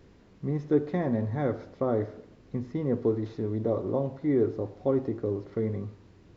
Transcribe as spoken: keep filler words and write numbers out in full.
Minister can and have thrived in senior position without long periods of political training